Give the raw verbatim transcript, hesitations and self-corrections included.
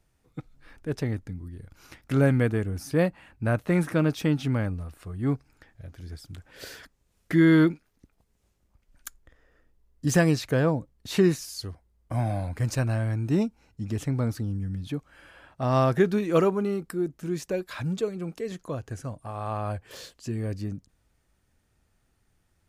떼창했던 곡이에요. 글렌 메데로스의 Nothing's Gonna Change My Love For You 네, 들으셨습니다. 그 이상희 씨가요. 실수. 어, 괜찮아요, 한디? 이게 생방송의 묘미죠. 아, 그래도 여러분이 그 들으시다가 감정이 좀 깨질 것 같아서 아, 제가 이제